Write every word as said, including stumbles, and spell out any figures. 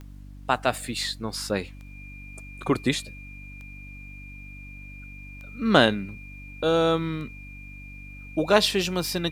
Pá, está fixe, não sei. Curtiste? Mano, hum, o gajo fez uma cena